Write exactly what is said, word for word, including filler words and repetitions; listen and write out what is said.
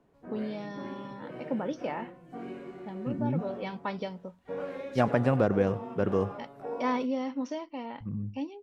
Punya eh kebalik ya. Dumbbell mm-hmm. barbell yang panjang tuh. Yang panjang barbell, barbell. Ya iya, maksudnya kayak hmm. kayaknya